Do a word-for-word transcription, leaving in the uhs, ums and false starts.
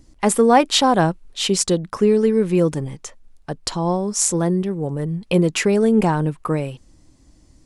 As the light shot up, she stood clearly revealed in it, a tall, slender woman in a trailing gown of gray.